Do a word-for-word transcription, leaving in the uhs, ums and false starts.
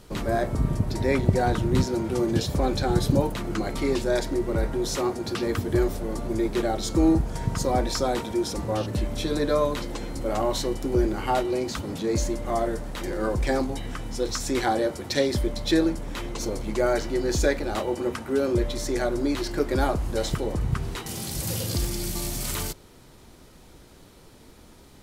Back today, you guys, the reason I'm doing this fun time smoke, my kids asked me would I do something today for them for when they get out of school, so I decided to do some barbecue chili dogs, but I also threw in the hot links from J C Potter and Earl Campbell, so to see how that would taste with the chili. So if you guys give me a second, I'll open up the grill and let you see how the meat is cooking out thus far.